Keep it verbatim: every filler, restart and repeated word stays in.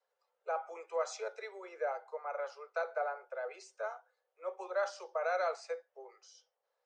La puntuació atribuïda com a resultat de l'entrevista no podrà superar els set punts.